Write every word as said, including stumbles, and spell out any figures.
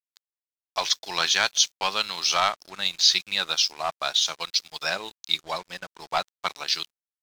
Els col·legiats poden usar una insígnia de solapa segons model igualment aprovat per la Junta.